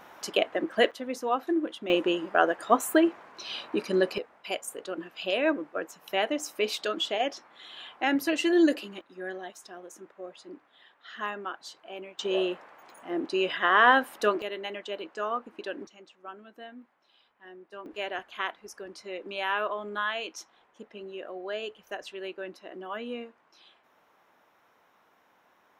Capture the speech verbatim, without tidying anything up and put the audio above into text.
to get them clipped every so often, which may be rather costly. You can look at pets that don't have hair, with birds have feathers, fish don't shed. Um, so it's really looking at your lifestyle that's important. How much energy um, do you have? Don't get an energetic dog if you don't intend to run with them. Um, don't get a cat who's going to meow all night, keeping you awake if that's really going to annoy you.